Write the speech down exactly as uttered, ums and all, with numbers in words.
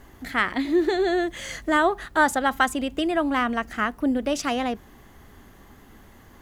ค่ะ แล้ว เอ่อ สำหรับ ฟัซิลิตี ในโรงแรมล่ะคะ คุณนุชได้ใช้อะไร?